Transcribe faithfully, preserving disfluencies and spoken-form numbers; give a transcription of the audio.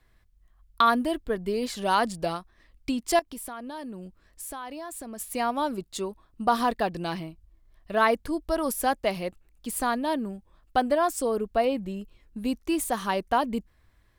ਆਂਧਰਾ ਪ੍ਰਦੇਸ਼ ਰਾਜ ਦਾ ਟੀਚਾ ਕਿਸਾਨਾਂ ਨੂੰ ਸਾਰੀਆਂ ਸਮੱਸਿਆਵਾਂ ਵਿੱਚੋਂ ਬਾਹਰ ਕੱਢਣਾ ਹੈ। ਰਾਏਥੂ ਭਰੋਸਾ ਤਹਿਤ ਕਿਸਾਨਾਂ ਨੂੰ ਪੰਦਰਾਂ ਸੌ ਰੁਪਏ, ਦੀ ਵਿੱਤੀ ਸਹਾਇਤਾ ਦਿੱਤੀ